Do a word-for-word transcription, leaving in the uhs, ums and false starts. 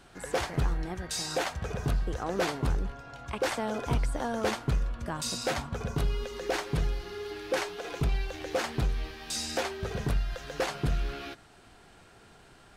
Secret I'll never tell. The only one. X O X O. Gossip Girl.